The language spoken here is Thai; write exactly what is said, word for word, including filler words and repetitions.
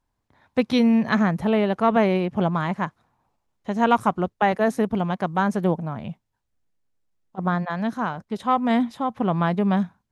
ไปกินอาหารทะเลแล้วก็ไปผลไม้ค่ะถ้าถ้าเราขับรถไปก็ซื้อผลไม้กลับบ้านสะดวกหน่อยประมาณนั้นนะคะคือชอบไหมชอบผลไม้ด้วยไหม